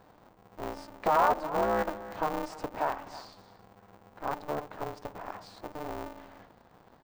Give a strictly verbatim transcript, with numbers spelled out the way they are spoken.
is God's word comes to pass. God's word comes to pass. And